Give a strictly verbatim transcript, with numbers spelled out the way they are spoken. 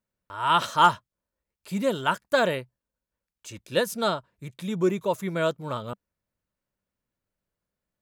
आहा! कितें लागता रे. चिंतलेंच ना इतली बरी कॉफी मेळत म्हूण हांगां.